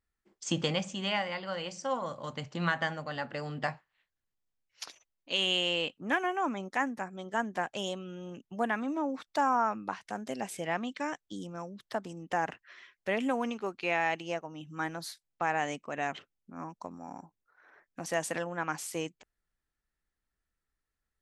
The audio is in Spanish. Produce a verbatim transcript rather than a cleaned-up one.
Si tenés idea de algo de eso o o te estoy matando con la pregunta. Eh, no, no, no, me encanta, me encanta. Em, bueno, a mí me gusta bastante la cerámica y me gusta pintar, pero es lo único que haría con mis manos para decorar, ¿no? Como, no sé, hacer alguna maceta